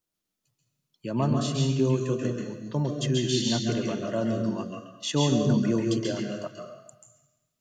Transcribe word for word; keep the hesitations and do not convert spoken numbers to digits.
山の診療所で最も注意しなければならぬのは小児の病気であった。